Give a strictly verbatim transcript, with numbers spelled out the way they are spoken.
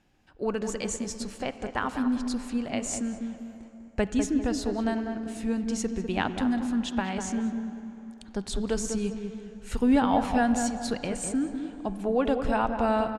Oder das Essen ist zu fett, da darf ich nicht zu viel essen. Bei diesen Personen führen diese Bewertungen von Speisen dazu, dass sie früher aufhören, sie zu essen, obwohl der Körper